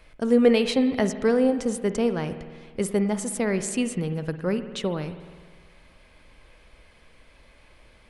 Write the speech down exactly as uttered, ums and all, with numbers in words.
Illumination as brilliant as the daylight is the necessary seasoning of a great joy.